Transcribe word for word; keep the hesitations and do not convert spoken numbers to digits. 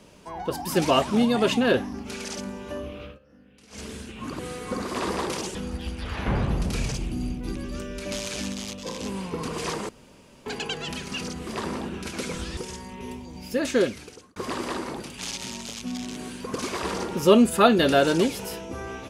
Das bisschen warten ging aber schnell. Sehr schön. Sonnen fallen ja leider nicht.